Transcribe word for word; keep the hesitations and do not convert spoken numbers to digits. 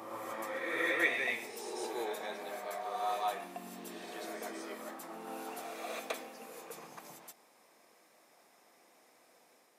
Everything school has an impact on my life, just like I see it right now.